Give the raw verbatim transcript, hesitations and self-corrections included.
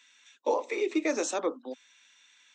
هو في في كذا سبب.